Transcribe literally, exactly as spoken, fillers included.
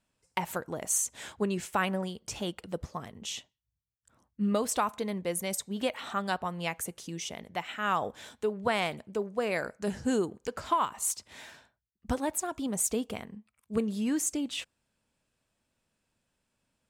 effortless when you finally take the plunge. Most often in business, we get hung up on the execution, the how, the when, the where, the who, the cost. But let's not be mistaken. When you stay true